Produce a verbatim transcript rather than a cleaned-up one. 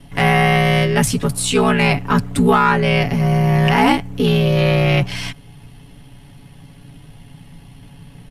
eh, la situazione attuale eh, è e